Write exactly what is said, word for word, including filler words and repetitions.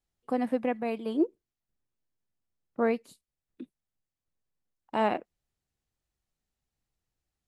quando eu fui pra Berlim, porque. ah,